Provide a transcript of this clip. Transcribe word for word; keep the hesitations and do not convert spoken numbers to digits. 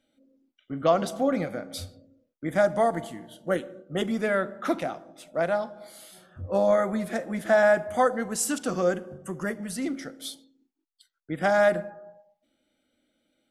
We've gone to sporting events. We've had barbecues. Wait, maybe they're cookouts, right, Al? Or we've ha we've had partnered with Sisterhood for great museum trips. We've had